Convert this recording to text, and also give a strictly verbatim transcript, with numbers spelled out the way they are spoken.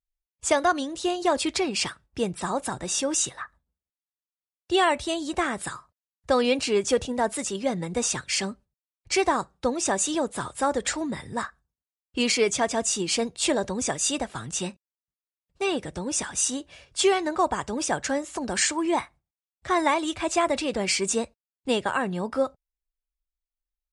想到明天要去镇上，便早早的休息了。第二天一大早，董云芷就听到自己院门的响声，知道董小希又早早的出门了，于是悄悄起身去了董小希的房间。那个董小希居然能够把董小川送到书院，看来离开家的这段时间，那个二牛哥